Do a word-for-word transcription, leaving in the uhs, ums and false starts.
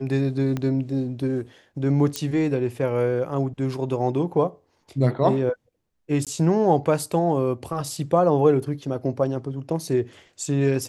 de, de, de, de, de- de me motiver d'aller faire euh, un ou deux jours de rando, quoi. Et, D'accord. euh, et sinon, en passe-temps euh, principal, en vrai, le truc qui m'accompagne un peu tout le temps, c'est, c'est,